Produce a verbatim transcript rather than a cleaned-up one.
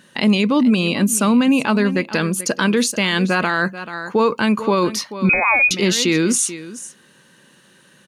enabled me and so many other victims to understand that our quote-unquote issues